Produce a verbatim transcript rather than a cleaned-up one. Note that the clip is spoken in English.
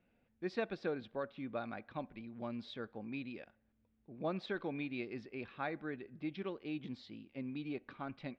This episode is brought to you by my company, One Circle Media. One Circle Media is a hybrid digital agency and media content